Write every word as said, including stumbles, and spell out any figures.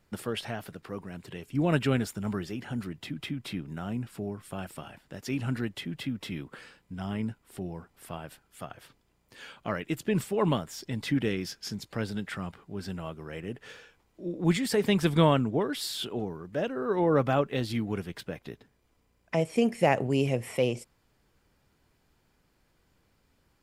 the first half of the program today. If you want to join us, the number is eight hundred, two two two, nine four five five. That's eight hundred, two two two, nine four five five. All right, it's been four months and two days since President Trump was inaugurated. Would you say things have gone worse or better or about as you would have expected? I think that we have faced